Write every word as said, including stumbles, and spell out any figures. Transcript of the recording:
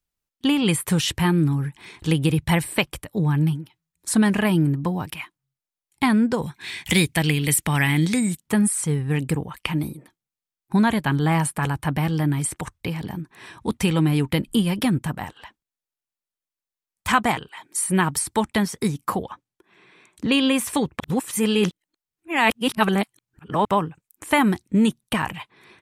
Lillys tuschpennor ligger i perfekt ordning, som en regnbåge. Ändå ritar Lillys bara en liten sur grå kanin. Hon har redan läst alla tabellerna i sportdelen och till och med gjort en egen tabell. Tabell, snabbsportens I K. Lillys fotboll, boll, fem nickar.